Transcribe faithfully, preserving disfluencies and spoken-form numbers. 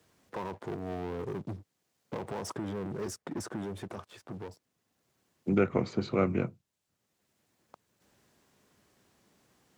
par rapport au, heu, par rapport à ce que j'aime. Est-ce que est-ce que j'aime cet artiste ou pas? D'accord, ce serait bien.